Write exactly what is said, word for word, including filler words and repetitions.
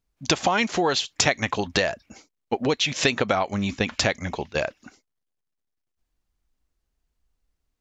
define for us technical debt. What you think about when you think technical debt.